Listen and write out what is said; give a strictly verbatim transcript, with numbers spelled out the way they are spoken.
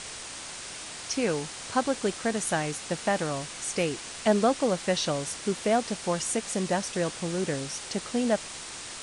two. Publicly criticized the federal, state, and local officials who failed to force six industrial polluters to clean up